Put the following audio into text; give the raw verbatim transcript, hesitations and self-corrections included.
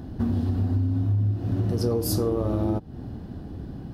There's also uh,